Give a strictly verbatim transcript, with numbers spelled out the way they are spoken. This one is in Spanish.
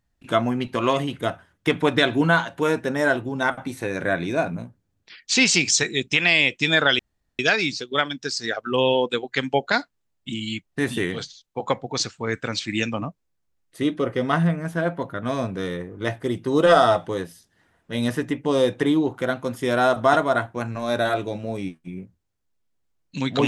muy mitológica, que pues de alguna, puede tener algún ápice de realidad, ¿no? Sí, sí, se- eh, tiene, tiene realidad y seguramente se habló de boca en boca y, Sí, y sí. pues poco a poco se fue transfiriendo, ¿no? Sí, porque más en esa época, ¿no? Donde la escritura, pues, en ese tipo de tribus que eran consideradas bárbaras, pues no era algo muy, Muy muy